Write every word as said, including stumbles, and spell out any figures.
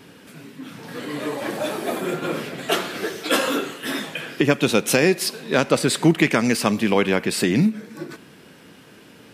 Ich habe das erzählt, ja, dass es gut gegangen ist, haben die Leute ja gesehen.